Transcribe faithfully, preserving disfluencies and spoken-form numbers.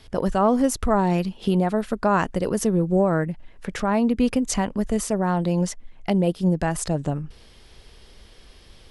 But with all his pride, he never forgot that it was a reward for trying to be content with his surroundings and making the best of them.